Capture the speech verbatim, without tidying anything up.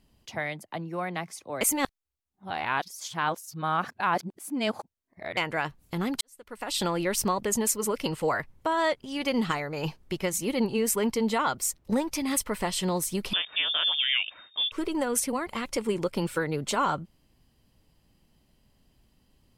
turns on your next order. Sandra, and I'm just the professional your small business was looking for. But you didn't hire me because you didn't use LinkedIn Jobs. LinkedIn has professionals you can, including those who aren't actively looking for a new job,